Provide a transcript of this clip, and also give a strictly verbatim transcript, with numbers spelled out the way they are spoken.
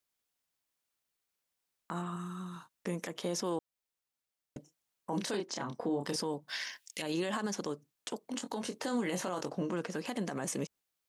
아 그러니까 계속 멈춰 있지 않고 계속 내가 일을 하면서도 쪼끔 쪼끔씩 틈을 내서라도 공부를 계속 해야 된다는 말씀이